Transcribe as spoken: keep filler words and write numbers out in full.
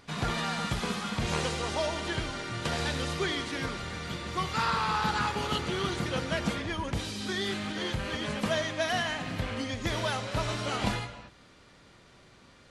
Just to hold you and to squeeze you. So all I wanna do is get up next to you and please, please, please, you baby. Do you hear where I'm coming from?